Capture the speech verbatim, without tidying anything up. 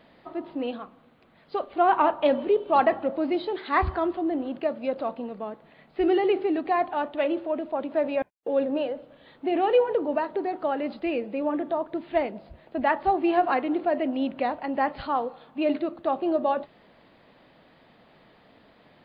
with Sneha. So for our, every product proposition has come from the need gap we are talking about. Similarly, if you look at our twenty-four to forty-five year old males, they really want to go back to their college days. They want to talk to friends. So that's how we have identified the need gap, and that's how we are talking about